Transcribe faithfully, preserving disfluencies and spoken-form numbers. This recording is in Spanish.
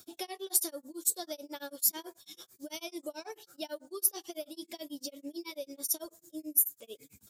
Carlos Augusto de Nassau-Weilburg y Augusta Federica Guillermina de Nassau-Idstein.